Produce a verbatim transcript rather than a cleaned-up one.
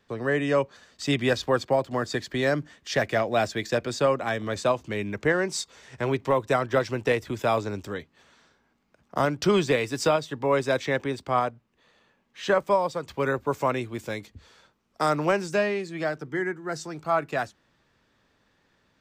Radio, C B S Sports Baltimore at six p.m. Check out last week's episode. I myself made an appearance, and we broke down Judgment Day two thousand three. On Tuesdays, it's us, your boys at Champions Pod. Chef, follow us on Twitter. We're funny, we think. On Wednesdays, we got the Bearded Wrestling Podcast.